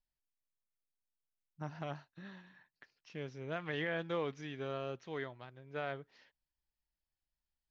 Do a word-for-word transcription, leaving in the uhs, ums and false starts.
哈哈，确实，但每个人都有自己的作用嘛，能在